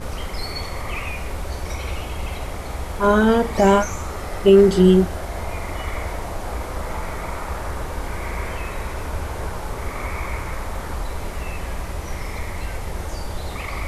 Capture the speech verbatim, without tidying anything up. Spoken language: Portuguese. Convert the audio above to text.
Ah, tá. Entendi.